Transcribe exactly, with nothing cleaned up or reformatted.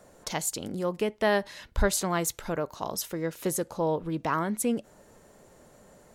testing. You'll get the personalized protocols for your physical rebalancing